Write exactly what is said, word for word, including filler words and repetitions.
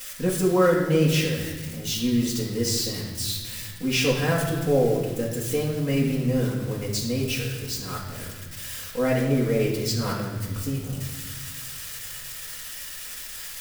But if the word nature is used in this sense, we shall have to hold that the thing may be known when its nature is not known, or at any rate is not known completely.